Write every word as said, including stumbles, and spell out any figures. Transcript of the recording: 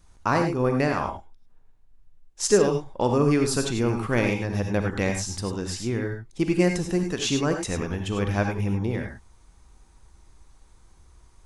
I am going now." Still, although he was such a young crane and had never danced until this year, he began to think that she liked him and enjoyed having him near.